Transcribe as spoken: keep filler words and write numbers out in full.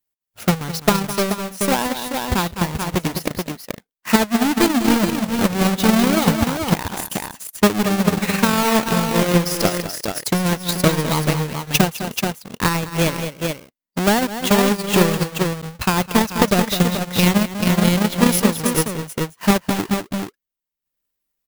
from our sponsor slash podcast producer. producer. Have you been thinking of launching your own podcast, but you don't know how and where to start? It's too much, so overwhelming. Trust me, trust me. I get it, get it. Let Joy's Joy Podcast Production and Management Services help you